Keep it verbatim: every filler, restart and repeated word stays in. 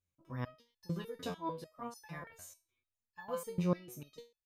brand delivered to homes across Paris. Allison joins me to